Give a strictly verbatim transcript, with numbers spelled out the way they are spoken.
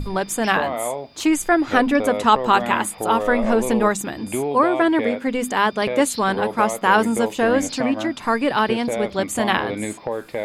Lips and Ads. Choose from hundreds of top podcasts offering host endorsements, or run a reproduced ad like this one across thousands of shows to reach your target audience with Lips and Ads.